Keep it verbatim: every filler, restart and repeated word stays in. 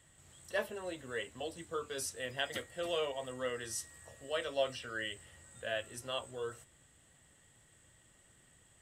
Definitely great, multi-purpose, and having a pillow on the road is quite a luxury that is not worth